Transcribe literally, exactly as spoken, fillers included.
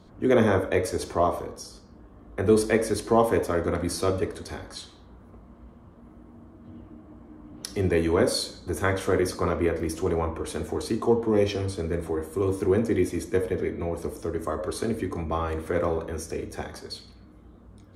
you're going to have excess profits. And those excess profits are going to be subject to tax. In the U S, the tax rate is going to be at least twenty-one percent for C corporations, and then for flow-through entities, it's definitely north of thirty-five percent if you combine federal and state taxes.